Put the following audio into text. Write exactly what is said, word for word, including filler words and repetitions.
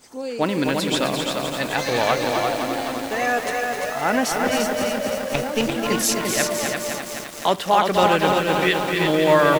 twenty minutes or so, an epilogue. That, honestly, I think you can skip. I'll talk about it a bit more